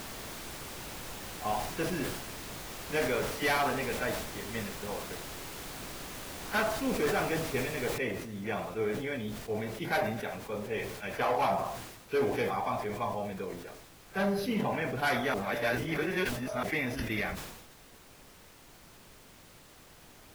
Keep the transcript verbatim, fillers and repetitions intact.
好，这是那个加的那个在前面的时候，对。它数学上跟前面那个配是一样的，对不对？因为你我们一开始已经讲分配，呃，交换嘛，所以我可以把它放前面放后面都一样。但是系统面不太一样，而且一个就是变成是两。